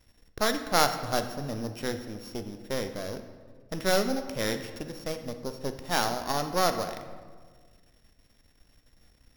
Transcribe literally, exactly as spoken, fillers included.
Party crossed the Hudson in the Jersey City ferryboat and drove in a carriage to the Saint Nicholas Hotel on Broadway.